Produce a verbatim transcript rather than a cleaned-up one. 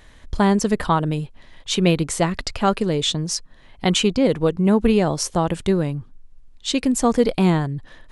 plans of economy, she made exact calculations, and she did what nobody else thought of doing. She consulted Anne,